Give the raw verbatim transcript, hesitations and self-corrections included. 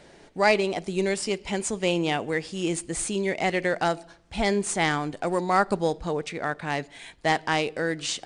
writing at the University of Pennsylvania, where he is the senior editor of Pen Sound, a remarkable poetry archive that I urge